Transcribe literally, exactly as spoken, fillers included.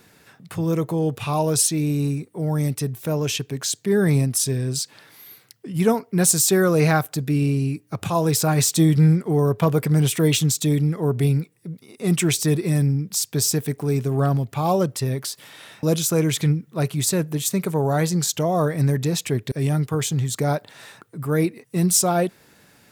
political policy-oriented fellowship experiences, you don't necessarily have to be a poli-sci student or a public administration student or being interested in specifically the realm of politics. Legislators can, like you said, they just think of a rising star in their district, a young person who's got great insight.